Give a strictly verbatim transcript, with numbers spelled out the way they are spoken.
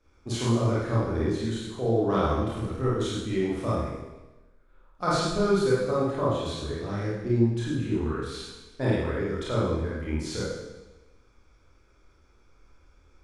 from other companies used to call round for the purpose of being funny. I suppose that unconsciously I had been too humorous. Anyway, the tone had been set.